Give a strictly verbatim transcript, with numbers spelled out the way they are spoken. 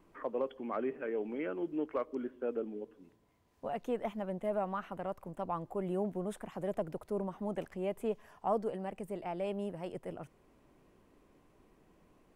حضراتكم عليها يوميا وبنطلع كل الساده المواطنين. واكيد احنا بنتابع مع حضراتكم طبعا كل يوم. بنشكر حضرتك دكتور محمود القياتي عضو المركز الاعلامي بهيئه الارصاد.